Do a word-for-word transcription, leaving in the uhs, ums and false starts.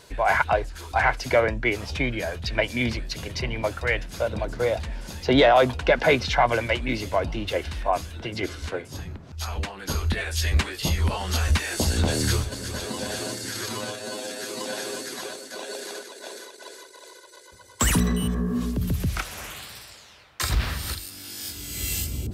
But I, I have to go and be in the studio to make music, to continue my career, to further my career. So yeah, I get paid to travel and make music, but I D J for fun, D J for free. I wanna go dancing with you all night dancing, let's go.